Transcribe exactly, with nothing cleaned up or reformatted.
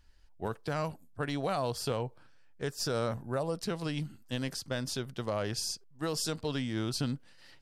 worked out pretty well. So it's a relatively inexpensive device, real simple to use. And